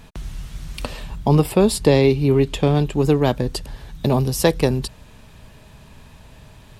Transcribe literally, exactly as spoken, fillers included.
On the first day he returned with a rabbit, and on the second